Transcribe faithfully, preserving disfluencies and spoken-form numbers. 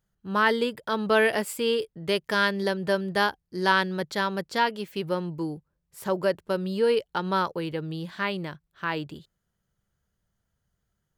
ꯃꯂꯤꯛ ꯑꯝꯕꯔ ꯑꯁꯤ ꯗꯦꯛꯀꯥꯟ ꯂꯝꯗꯝꯗ ꯂꯥꯟ ꯃꯆꯥ ꯃꯆꯥꯒꯤ ꯐꯤꯚꯝꯕꯨ ꯁꯧꯒꯠꯄ ꯃꯤꯑꯣꯏ ꯑꯃ ꯑꯣꯏꯔꯝꯃꯤ ꯍꯥꯏꯅ ꯍꯥꯏꯔꯤ꯫